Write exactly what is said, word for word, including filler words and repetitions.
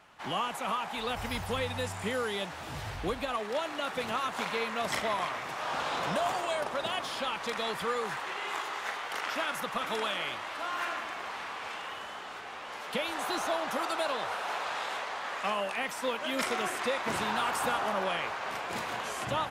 Lots of hockey left to be played in this period. We've got a one nothing hockey game thus far. Nowhere for that shot to go through. Jabs the puck away. Gains the zone through the middle. Oh, excellent use of the stick as he knocks that one away. Stop.